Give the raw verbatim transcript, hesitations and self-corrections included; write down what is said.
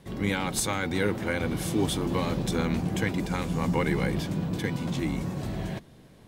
Me outside the aeroplane at a force of about um, twenty times my body weight, twenty G.